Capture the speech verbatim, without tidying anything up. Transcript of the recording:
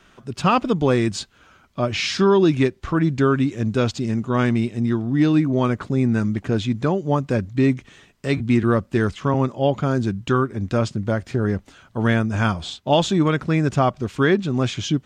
The top of the blades uh, surely get pretty dirty and dusty and grimy, and you really want to clean them because you don't want that big egg beater up there throwing all kinds of dirt and dust and bacteria around the house. Also, you want to clean the top of the fridge unless you're super